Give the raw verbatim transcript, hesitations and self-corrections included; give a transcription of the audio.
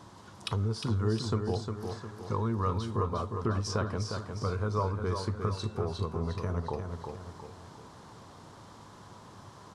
And this is very simple. It only runs for about thirty seconds, but it has all the basic principles of the mechanical.